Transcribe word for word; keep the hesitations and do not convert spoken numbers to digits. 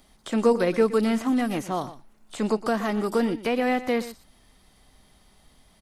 중국 외교부는 성명에서 중국과 한국은 때려야 뗄 수